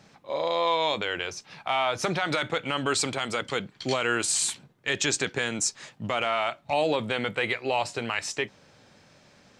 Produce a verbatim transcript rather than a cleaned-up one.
Oh, there it is. Uh, sometimes I put numbers, sometimes I put letters. It just depends. But uh, all of them, if they get lost in my stick,